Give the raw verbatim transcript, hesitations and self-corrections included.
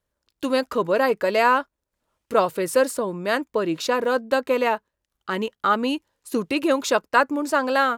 तुवें खबर आयकल्या? प्रोफेसर सौम्यान परिक्षा रद्द केल्या आनी आमी सुटी घेवंक शकतात म्हूण सांगलां!